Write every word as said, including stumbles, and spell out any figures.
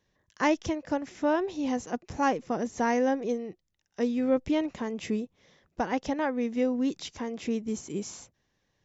I can confirm he has applied for asylum in a European country but I cannot reveal which country this is